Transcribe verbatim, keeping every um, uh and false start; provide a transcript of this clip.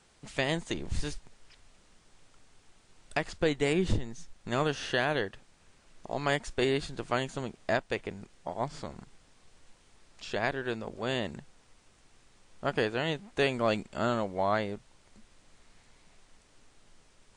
fancy. It's just expeditions. Now they're shattered. All my expeditions of finding something epic and awesome. Shattered in the wind. Okay, is there anything like, I don't know why it